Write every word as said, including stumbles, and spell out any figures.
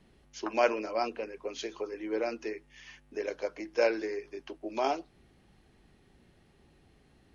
sumar una banca en el Consejo Deliberante de la capital de, de Tucumán.